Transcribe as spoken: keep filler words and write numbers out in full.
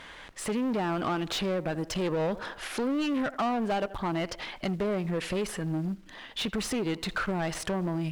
sitting down on a chair by the table, flinging her arms out upon it, and burying her face in them, she proceeded to cry stormily.